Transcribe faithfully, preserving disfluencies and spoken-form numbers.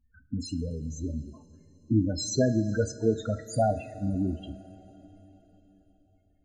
мы сияем землю, и воссядет Господь, как царь на веки.